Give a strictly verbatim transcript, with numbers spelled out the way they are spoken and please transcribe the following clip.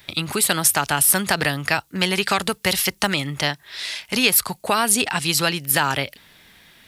in cui sono stata a Santa Branca me le ricordo perfettamente. Riesco quasi a visualizzare